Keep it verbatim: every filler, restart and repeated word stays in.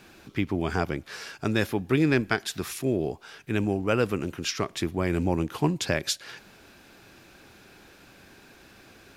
people were having, and therefore bringing them back to the fore in a more relevant and constructive way in a modern context